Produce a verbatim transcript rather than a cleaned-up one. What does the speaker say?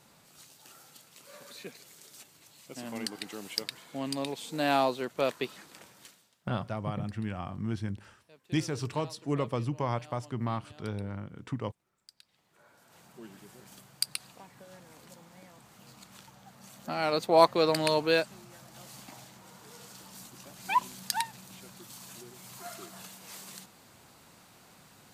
Oh, shit. That's and a funny looking German Shepherd. One little Schnauzer puppy. Ja. Da war dann schon wieder ein bisschen. Nichtsdestotrotz, Urlaub war super, hat Spaß gemacht, äh, tut auch. Alright, let's walk with them a little bit.